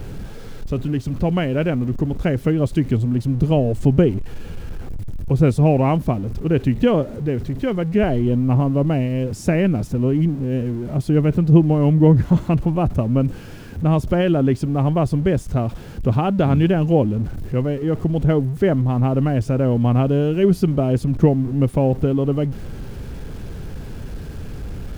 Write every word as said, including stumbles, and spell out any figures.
Så att du liksom tar med dig den och du kommer tre, fyra stycken som liksom drar förbi. Och sen så har du anfallet. Och det tyckte jag, det tyckte jag var grejen när han var med senast. Eller in, alltså jag vet inte hur många omgångar han har varit här. Men när han spelade, liksom, när han var som bäst här, då hade han ju den rollen. Jag, vet, jag kommer inte ihåg vem han hade med sig då. Om han hade Rosenberg som kom med fart eller det var...